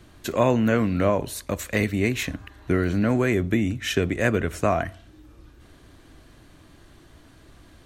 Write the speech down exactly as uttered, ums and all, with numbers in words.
To all known laws of aviation, there is no way a bee shall be able to fly.